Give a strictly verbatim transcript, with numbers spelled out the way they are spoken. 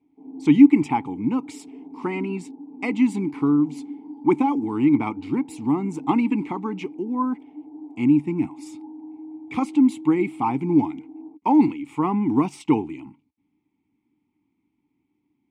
So you can tackle nooks, crannies, edges, and curves without worrying about drips, runs, uneven coverage, or anything else. Custom Spray five in one, only from Rust-Oleum.